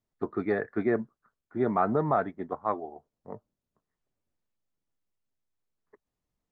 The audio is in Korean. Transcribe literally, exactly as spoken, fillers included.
또 그게 그게 그게 맞는 말이기도 하고. 어?